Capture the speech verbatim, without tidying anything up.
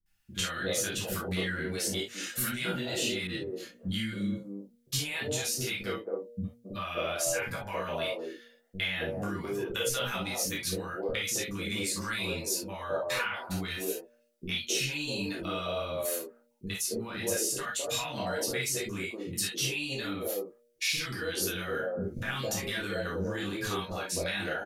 jar essential for beer and whiskey. For the uninitiated, you can't just take a uh, sack of barley and brew with it. That's not how these things work. Basically, these grains are packed with a chain of, it's well, it's a starch polymer. It's basically, it's a chain of sugars that are bound together in a really complex manner.